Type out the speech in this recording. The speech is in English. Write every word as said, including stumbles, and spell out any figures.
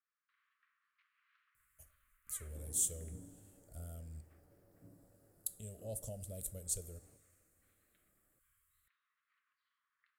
So it is. So, um, you know, Ofcom's now come out and said they're